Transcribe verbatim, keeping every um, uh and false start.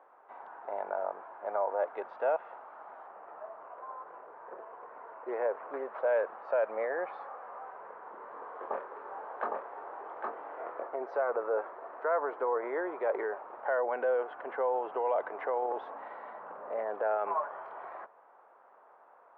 and um, and all that good stuff. You have heated side, side mirrors. Inside of the driver's door here, you got your power windows controls, door lock controls, and um,